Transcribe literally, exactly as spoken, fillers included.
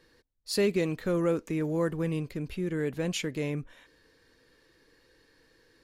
Sagan co-wrote the award-winning computer adventure game